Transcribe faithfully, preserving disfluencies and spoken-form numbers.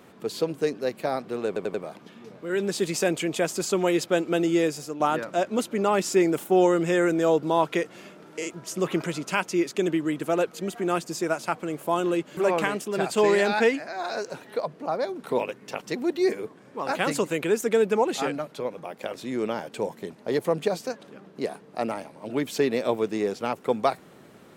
for something they can't deliver. We're in the city centre in Chester, somewhere you spent many years as a lad. Yeah. Uh, it must be nice seeing the Forum here in the old market. It's looking pretty tatty. It's going to be redeveloped. It must be nice to see that's happening finally. Like council and a Tory M P? I, I, I wouldn't call it tatty, would you? Well, the I council think, think it is. They're going to demolish it. I'm not talking about council. You and I are talking. Are you from Chester? Yeah. Yeah, and I am. And we've seen it over the years, and I've come back